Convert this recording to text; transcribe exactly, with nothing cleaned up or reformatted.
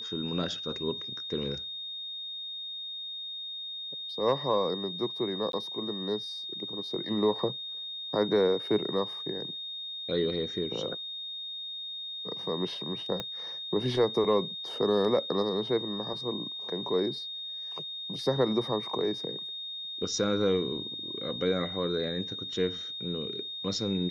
في المناقشة بتاعت الورك الترم ده؟ بصراحة إن الدكتور ينقص كل الناس اللي كانوا سارقين لوحة حاجة fair enough يعني. ايوه هي فير ف... بصراحة. فمش مش ع- مفيش اعتراض. فأنا لأ، أنا أنا شايف إن حصل كان كويس، بس إحنا الدفعة مش كويسة يعني. بس انا زي- بعيد عن الحوار ده، يعني انت كنت شايف انه مثلا